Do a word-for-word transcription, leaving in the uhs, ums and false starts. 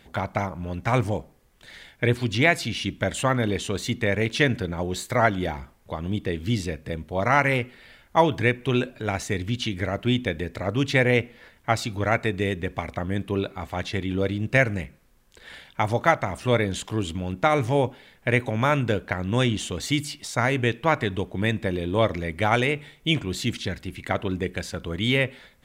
Cata Montalvo. Refugiații și persoanele sosite recent în Australia cu anumite vize temporare au dreptul la servicii gratuite de traducere asigurate de Departamentul Afacerilor Interne. Avocata Florence Cruz Montalvo recomandă ca noii sosiți să aibă toate documentele lor legale, inclusiv certificatul de căsătorie,